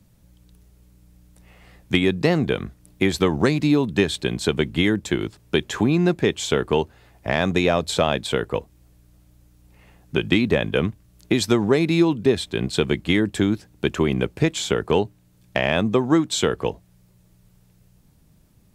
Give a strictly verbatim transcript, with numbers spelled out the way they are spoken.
The addendum is the radial distance of a gear tooth between the pitch circle and the outside circle. The dedendum is the radial distance of a gear tooth between the pitch circle and the root circle.